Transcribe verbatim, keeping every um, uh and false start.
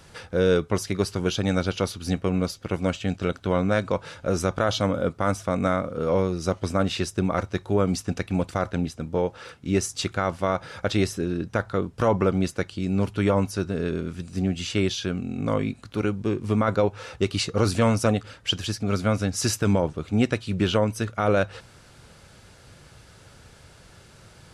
Polskiego Stowarzyszenia na Rzecz Osób z Niepełnosprawnością Intelektualnego. Zapraszam Państwa na o zapoznanie się z tym artykułem i z tym takim otwartym listem, bo jest ciekawa, znaczy jest tak, problem jest taki nurtujący w dniu dzisiejszym, no i który by wymagał jakichś rozwiązań, przede wszystkim rozwiązań systemowych, nie takich bieżących, ale